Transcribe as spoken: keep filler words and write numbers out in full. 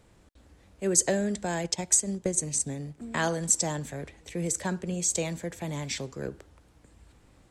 It was owned by Texan businessman mm-hmm. Allen Stanford through his company Stanford Financial Group.